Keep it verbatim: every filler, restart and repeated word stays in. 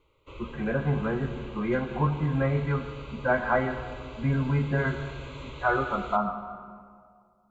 Sus primeras influencias incluían Curtis Mayfield, Isaac Hayes, Bill Withers y Carlos Santana.